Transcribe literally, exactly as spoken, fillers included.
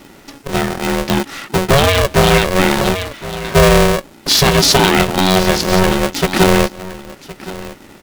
Set aside all his